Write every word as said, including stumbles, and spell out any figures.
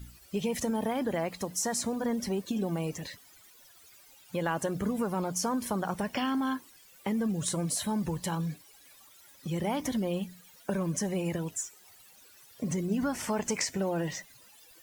Je geeft hem een rijbereik tot zeshonderdtwee kilometer. Je laat hem proeven van het zand van de Atacama en de moessons van Bhutan. Je rijdt ermee rond de wereld. De nieuwe Ford Explorer.